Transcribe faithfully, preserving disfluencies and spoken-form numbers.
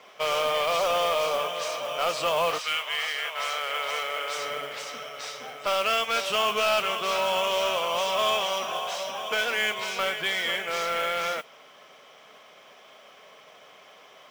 نزار ببینه حرم تو بردار بریم مدینه.